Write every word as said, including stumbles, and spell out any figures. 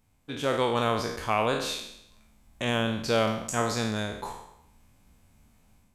juggle when I was at college, and um, I was in the